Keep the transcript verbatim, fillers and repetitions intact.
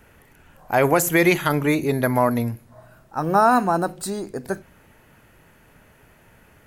I was very hungry in the morning. Anga manapchi etak